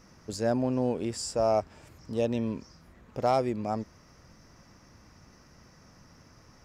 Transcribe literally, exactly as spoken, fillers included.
u Zemunu i sa jednim pravim